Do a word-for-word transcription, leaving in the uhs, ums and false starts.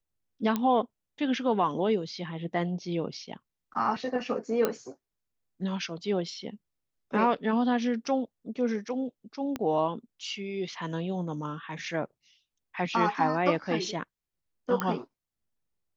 然后这个是个网络游戏还是单机游戏啊？啊，是个手机游戏。然后手机游戏，然后然后它是中就是中中国区域才能用的吗？还是还是海外也可以下？都可以。